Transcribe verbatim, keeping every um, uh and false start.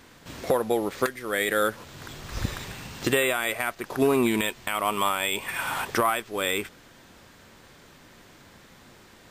portable refrigerator. Today I have the cooling unit out on my driveway.